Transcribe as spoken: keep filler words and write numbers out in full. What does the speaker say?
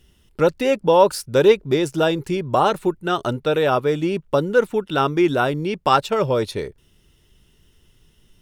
પ્રત્યેક બોક્સ દરેક બેઝલાઇનથી બાર ફૂટના અંતરે આવેલી પંદર ફૂટ લાંબી લાઇનની પાછળ હોય છે.